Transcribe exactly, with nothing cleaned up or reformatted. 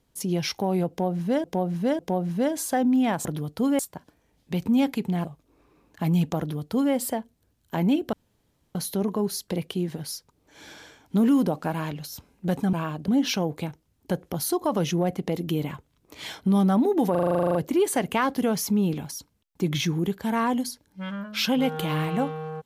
ieškojo po, vi, po, vi, po visą miestą parduotuvėse, bet niekaip nerado. Anei parduotuvėse, anei pas turgaus prekeivius. Nuliūdo karalius, bet namai šaukia, tad pasuko važiuoti per girią. Nuo namų buvo trys ar keturios mylios. Tik žiūri karalius, šalia kelio